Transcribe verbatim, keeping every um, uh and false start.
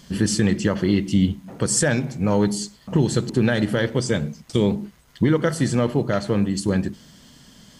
vicinity of eighty percent. Now it's closer to ninety-five percent. So we look at seasonal forecast from these twenty